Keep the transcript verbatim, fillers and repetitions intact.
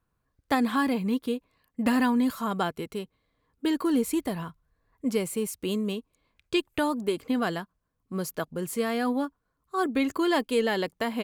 تنہا رہنے کے ڈراؤنے خواب آتے تھے، بالکل اسی طرح جیسے اسپین میں ٹک ٹاک دیکھنے والا مستقبل سے آیا ہوا اور بالکل اکیلا لگتا ہے۔